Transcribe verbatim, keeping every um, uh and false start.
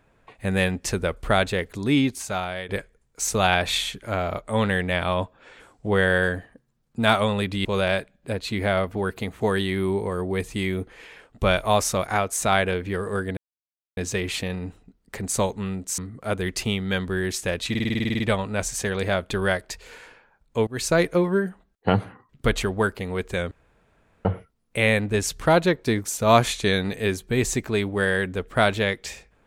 And then to the project lead side slash uh, owner now, where not only do you people that, that you have working for you or with you, but also outside of your organization, consultants, other team members that you, you don't necessarily have direct oversight over, huh? but you're working with them. Huh? And this project exhaustion is basically where the project